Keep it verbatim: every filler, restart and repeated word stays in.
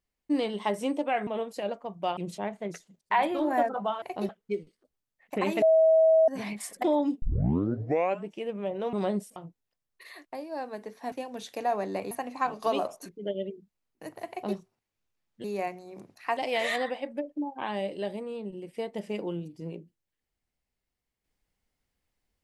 ان الحزين تبع ما لهمش علاقه ببعض، مش عارفه يحسهم ايوه. تبع بعض او كده. ايوه. بحسهم بعض كده بما انهم رومانسي. ايوه، ما تفهم فيها مشكله ولا ايه، حاسه ان في حاجه ميكس غلط. كده غريب. اه. يعني لا حاسه. يعني انا بحب اسمع الاغاني اللي فيها تفاؤل دي.